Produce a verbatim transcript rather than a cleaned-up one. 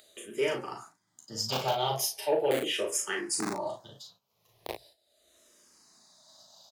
Wehrmacht des Dekanats Taucherbischofsheim zugeordnet.